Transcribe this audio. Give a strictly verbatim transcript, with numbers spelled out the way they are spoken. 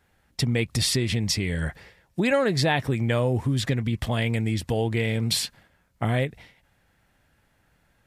to make decisions here. We don't exactly know who's going to be playing in these bowl games, all right?